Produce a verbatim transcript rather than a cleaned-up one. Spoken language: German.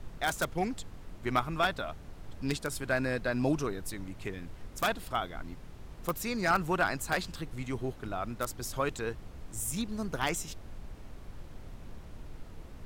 Erster Punkt, wir machen weiter. Nicht, dass wir deine, dein Mojo jetzt irgendwie killen. Zweite Frage, Anni. Vor zehn Jahren wurde ein Zeichentrickvideo hochgeladen, das bis heute siebenunddreißig